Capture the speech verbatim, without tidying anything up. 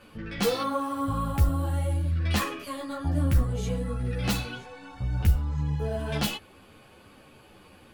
Boy, how can I lose you?